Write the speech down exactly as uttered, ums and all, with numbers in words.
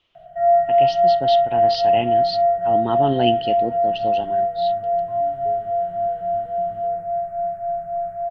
Aquestes vesprades serenes calmaven la inquietud dels dos amants.